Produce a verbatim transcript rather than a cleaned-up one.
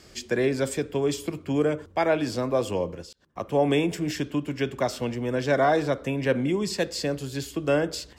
vinte e três afetou a estrutura, paralisando as obras. Atualmente, o Instituto de Educação de Minas Gerais atende a mil e setecentos estudantes